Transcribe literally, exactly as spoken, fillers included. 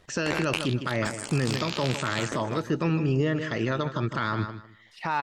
เซอร์ที่เรากินไปอ่ะหนึ่งต้องตรงสายสองก็คือต้องมีเงื่อนไขที่เราต้องทำตามใช่